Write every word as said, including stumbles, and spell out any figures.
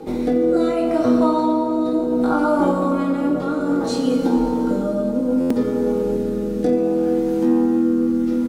Like a hole, oh, and I want you to go.